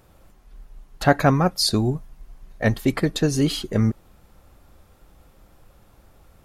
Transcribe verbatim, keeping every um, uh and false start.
Takamatsu entwickelte sich im